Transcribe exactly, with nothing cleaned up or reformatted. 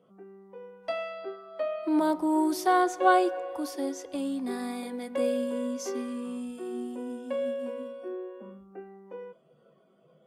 Magusas vaikuses ei näe me teisi.